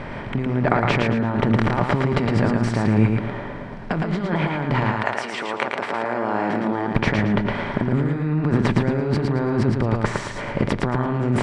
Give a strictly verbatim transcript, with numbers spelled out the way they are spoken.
Newland Archer mounted thoughtfully to his own study. A vigilant hand had, as usual, kept the fire alive and the lamp trimmed, and the room with its rows and rows of books, its bronze and